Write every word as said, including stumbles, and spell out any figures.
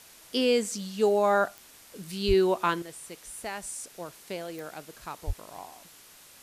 is your view on the success or failure of the cup overall?